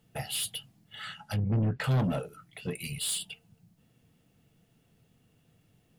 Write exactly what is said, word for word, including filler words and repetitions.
west, and Minocamo to the east.